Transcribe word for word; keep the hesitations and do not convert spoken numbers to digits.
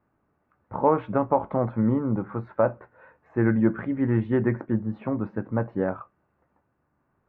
Proche d'importantes mines de phosphate, c'est le lieu privilégié d'expédition de cette matière.